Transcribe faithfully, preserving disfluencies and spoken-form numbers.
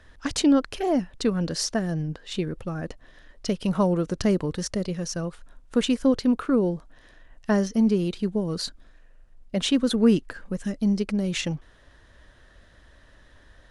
"I do not care to understand," she replied, taking hold of the table to steady herself, for she thought him cruel, as indeed he was, and she was weak with her indignation.